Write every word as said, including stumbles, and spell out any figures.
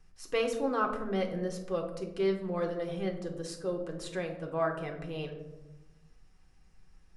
Space will not permit in this book to give more than a hint of the scope and strength of our campaign.